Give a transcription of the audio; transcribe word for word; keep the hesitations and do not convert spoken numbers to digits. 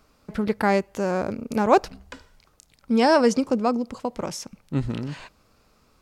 привлекает народ, у меня возникло два глупых вопроса. Угу.